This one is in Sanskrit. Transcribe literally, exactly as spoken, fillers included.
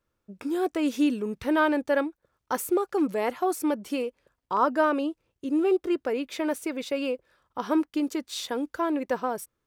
ज्ञातैः लुण्ठनानन्तरं अस्माकं वेर्हौस् मध्ये आगामि इन्वेन्टरीपरीक्षणस्य विषये अहं किञ्चित् शङ्कान्वितः अस्मि।